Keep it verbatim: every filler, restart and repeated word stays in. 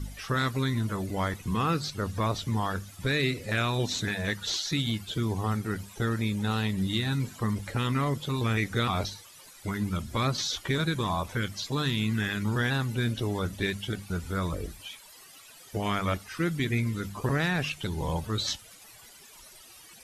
traveling in a white Mazda bus marked B L six C two hundred thirty-nine yen from Kano to Lagos, when the bus skidded off its lane and rammed into a ditch at the village, while attributing the crash to overspeed.